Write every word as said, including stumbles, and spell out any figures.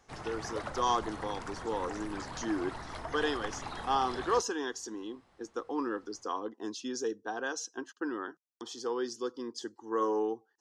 there's a dog involved as well. His name is Jude. But anyways, um, the girl sitting next to me is the owner of this dog, and she is a badass entrepreneur. She's always looking to grow